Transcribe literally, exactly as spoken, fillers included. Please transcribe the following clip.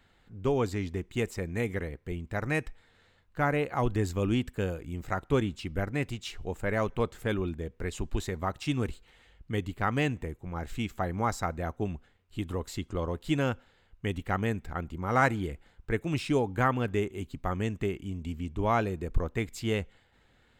douăzeci de piețe negre pe internet care au dezvăluit că infractorii cibernetici ofereau tot felul de presupuse vaccinuri, medicamente, cum ar fi faimoasa de acum hidroxiclorochină, medicament antimalarie, precum și o gamă de echipamente individuale de protecție,